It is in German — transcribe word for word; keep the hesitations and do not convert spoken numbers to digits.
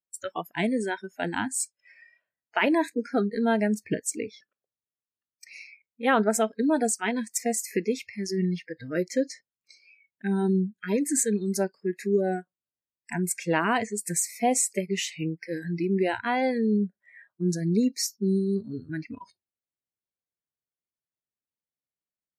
doch auf eine Sache Verlass. Weihnachten kommt immer ganz plötzlich. Ja, und was auch immer das Weihnachtsfest für dich persönlich bedeutet, ähm, eins ist in unserer Kultur ganz klar, es ist das Fest der Geschenke, an dem wir allen unseren Liebsten und manchmal auch